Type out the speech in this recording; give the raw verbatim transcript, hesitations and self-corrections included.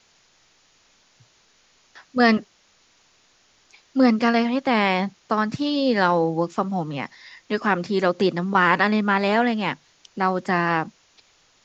เหมือนเหมือนกันเลยค่ะแต่ตอนที่เรา work from home เนี่ยด้วยความที่เราติดน้ำหวานอะไรมาแล้วอะไรเงี้ยเราจะ